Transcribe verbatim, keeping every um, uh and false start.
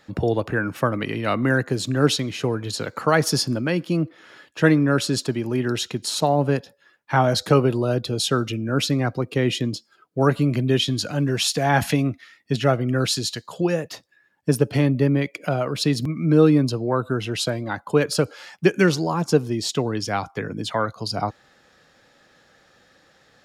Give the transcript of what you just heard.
pulled up here in front of me. You know, America's nursing shortage is a crisis in the making. Training nurses to be leaders could solve it. How has COVID led to a surge in nursing applications? Working conditions, understaffing is driving nurses to quit. As the pandemic uh, recedes, millions of workers are saying, I quit. So th- there's lots of these stories out there and these articles out there.